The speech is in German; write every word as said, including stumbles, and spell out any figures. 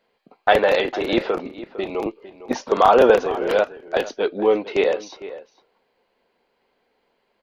Eine L T E-Verbindung ist normalerweise höher als bei U M T S.